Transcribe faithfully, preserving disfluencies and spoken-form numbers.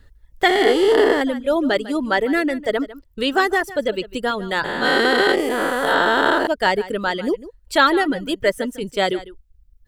తన కాలంలో మరియు మరణానంతరం వివాదాస్పద వ్యక్తిగా ఉన్న కార్యక్రమాలను చాలా మంది ప్రశంసించారు.